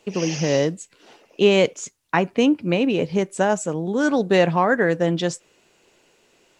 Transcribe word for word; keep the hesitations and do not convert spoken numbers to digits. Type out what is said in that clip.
livelihoods, it, I think maybe it hits us a little bit harder than just